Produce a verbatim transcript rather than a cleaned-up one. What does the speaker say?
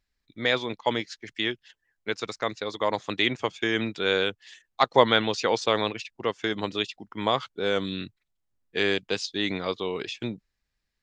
mehr so in Comics gespielt. Und jetzt wird das Ganze ja sogar noch von denen verfilmt. Äh, Aquaman, muss ich auch sagen, war ein richtig guter Film, haben sie richtig gut gemacht. Ähm, äh, deswegen, also ich finde,